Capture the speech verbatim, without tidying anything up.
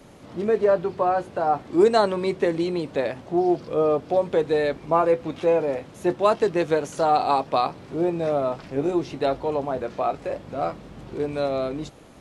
Imediat după asta, în anumite limite, cu uh, pompe de mare putere, se poate deversa apa în uh, râu și de acolo mai departe, da? În uh, niște